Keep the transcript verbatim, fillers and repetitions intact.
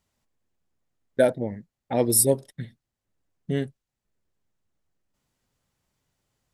لا طبعا. اه بالظبط. مم.